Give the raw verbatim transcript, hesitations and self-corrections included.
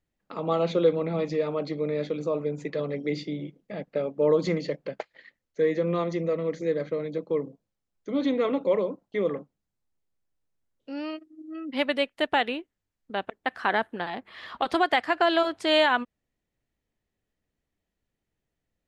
আমার আসলে মনে হয় যে আমার জীবনে আসলে সলভেন্সিটা অনেক বেশি একটা বড় জিনিস একটা। তো এই জন্য আমি চিন্তা ভাবনা করছি যে ব্যবসা বাণিজ্য করবো। তুমিও চিন্তা ভাবনা করো, কি বলো? উম ভেবে দেখতে পারি, ব্যাপারটা খারাপ নয়। অথবা দেখা গেল যে